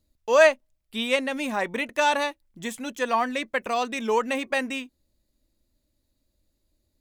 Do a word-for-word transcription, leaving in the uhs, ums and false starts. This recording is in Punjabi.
ਓਏ! ਕੀ ਇਹ ਨਵੀਂ ਹਾਈਬ੍ਰਿਡ ਕਾਰ ਹੈ ਜਿਸ ਨੂੰ ਚਲਾਉਣ ਲਈ ਪੈਟਰੋਲ ਦੀ ਲੋੜ ਨਹੀਂ ਪੈਂਦੀ?